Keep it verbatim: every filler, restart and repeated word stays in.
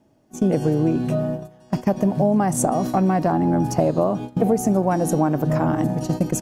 every week. I cut them all myself on my dining room table. Every single one is a one of a kind, which I think is